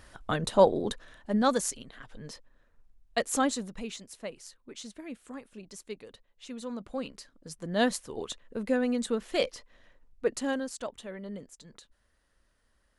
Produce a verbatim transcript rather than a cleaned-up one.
I'm told another scene happened. At sight of the patient's face, which is very frightfully disfigured, she was on the point, as the nurse thought, of going into a fit, but Turner stopped her in an instant.